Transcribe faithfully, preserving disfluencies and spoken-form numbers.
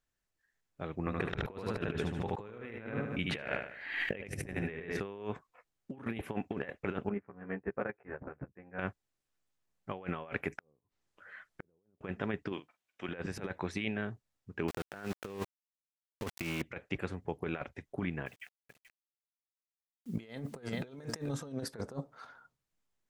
alguna que otra cosa, tal vez un poco de orégano y ya extender eso uniform, perdón, uniformemente para que la salsa tenga, o bueno, abarque todo. Pero bueno, cuéntame tú, ¿tú le haces a la cocina? ¿No te gusta tanto? ¿O si practicas un poco el arte culinario? Bien, pues realmente no soy un experto,